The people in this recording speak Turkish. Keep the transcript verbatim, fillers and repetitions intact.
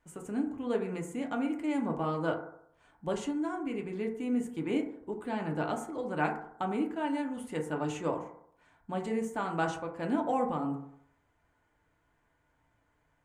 Yasasının kurulabilmesi Amerika'ya mı bağlı? Başından beri belirttiğimiz gibi Ukrayna'da asıl olarak Amerika ile Rusya savaşıyor. Macaristan Başbakanı Orban